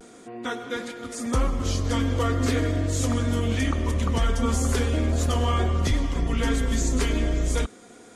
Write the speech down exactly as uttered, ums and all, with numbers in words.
Тогда пацанам посчитать потери, суммы нули погибают на сцене. Снова один, прогуляюсь без тени.